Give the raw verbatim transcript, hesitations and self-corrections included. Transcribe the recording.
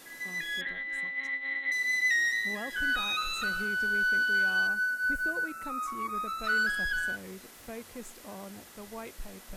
after Brexit. Welcome back to Who Do We Think We Are? We thought we'd come to you with a bonus episode focused on the white paper